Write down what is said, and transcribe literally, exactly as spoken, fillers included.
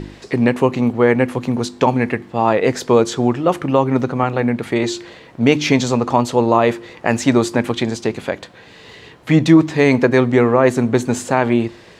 in networking, where networking was dominated by experts who would love to log into the command line interface, make changes on the console live, and see those network changes take effect. We do think that there will be a rise in business savvy.